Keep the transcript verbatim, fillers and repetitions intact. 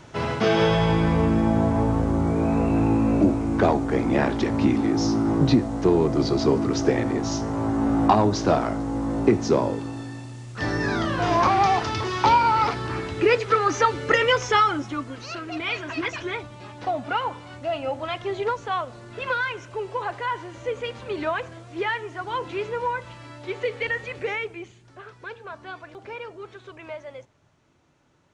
O calcanhar de Aquiles de todos os outros tênis. All Star, it's all. Grande promoção Prêmio-Sauros de iogurte sobremesas Nestlé. Comprou? Ganhou bonequinhos dinossauros. E mais, concorra a casas de seiscentos milhões, viagens ao Walt Disney World e centenas de babies. Mande uma tampa de qualquer iogurte ou sobremesa Nestlé.